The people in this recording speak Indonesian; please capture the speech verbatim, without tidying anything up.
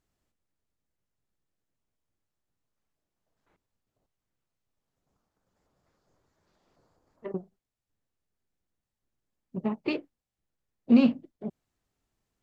Berarti nih